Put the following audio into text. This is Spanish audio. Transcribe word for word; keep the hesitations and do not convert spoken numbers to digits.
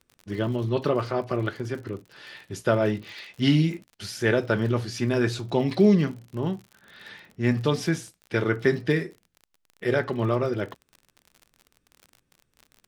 digamos, no trabajaba para la agencia, pero estaba ahí. Y pues era también la oficina de su concuño, ¿no? Y entonces, de repente, era como la hora de la